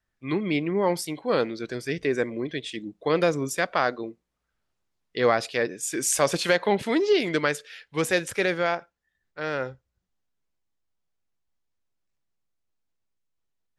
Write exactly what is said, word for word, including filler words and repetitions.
No mínimo há uns cinco anos, eu tenho certeza, é muito antigo. Quando as luzes se apagam. Eu acho que é. se- Só se eu estiver confundindo, mas você descreveu a. Ah,